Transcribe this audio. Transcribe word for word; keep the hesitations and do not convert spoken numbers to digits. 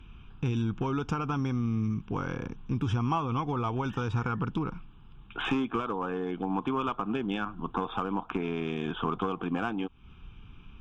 El pueblo estará también pues entusiasmado, ¿no?, con la vuelta de esa reapertura. Sí, claro, eh, con motivo de la pandemia, todos sabemos que sobre todo el primer año